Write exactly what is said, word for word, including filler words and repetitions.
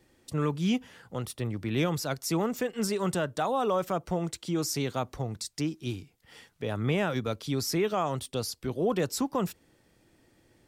Technologie und den Jubiläumsaktionen finden Sie unter dauerläufer punkt kyocera punkt de. Wer mehr über Kyocera und das Büro der Zukunft